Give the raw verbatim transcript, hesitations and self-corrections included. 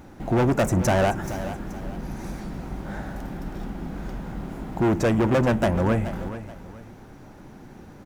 กูว่ากูตัดสินใจแล้วกูจะยกเลิกงานแต่งนะเว้ย